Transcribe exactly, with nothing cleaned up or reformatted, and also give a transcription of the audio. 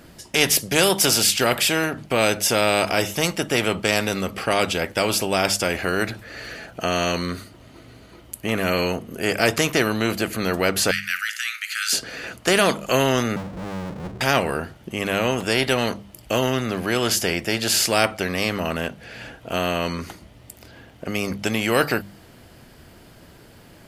It's built as a structure, but uh, I think that they've abandoned the project. That was the last I heard. Um, you know, I think they removed it from their website and everything because they don't own power, you know? They don't own the real estate. They just slapped their name on it. Um, I mean, the New Yorker